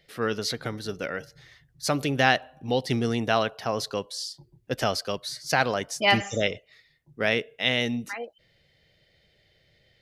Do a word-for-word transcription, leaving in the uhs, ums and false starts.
for the circumference of the Earth, something that multi-million dollar telescopes, the telescopes, satellites yes. do today, right? And right.